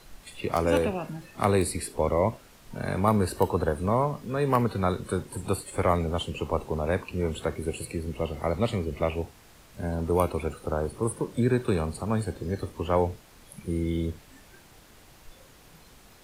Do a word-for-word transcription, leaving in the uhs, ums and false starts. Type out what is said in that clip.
ale, ale jest ich sporo. Mamy spoko drewno, no i mamy te, te, te dosyć feralne w naszym przypadku nalepki. Nie wiem, czy takie ze wszystkich egzemplarzach, ale w naszym egzemplarzu była to rzecz, która jest po prostu irytująca. No niestety mnie to wkurzało i